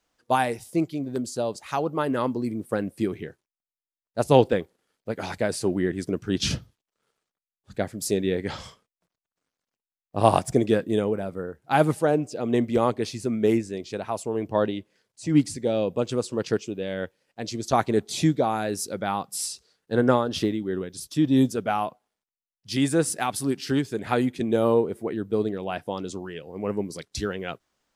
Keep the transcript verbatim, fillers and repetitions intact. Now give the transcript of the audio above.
by thinking to themselves, how would my non-believing friend feel here? That's the whole thing. Like, oh, that guy's so weird. He's going to preach. A guy from San Diego. Oh, it's going to get, you know, whatever. I have a friend um, named Bianca. She's amazing. She had a housewarming party two weeks ago. A bunch of us from our church were there. And she was talking to two guys about, in a non-shady, weird way, just two dudes about Jesus, absolute truth, and how you can know if what you're building your life on is real. And one of them was like tearing up.